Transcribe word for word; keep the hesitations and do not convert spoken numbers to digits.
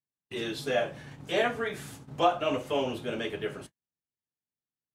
is that every button on the phone is going to make a difference.